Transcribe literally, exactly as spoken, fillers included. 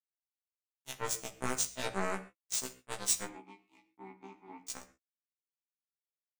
It was the first ever synchronous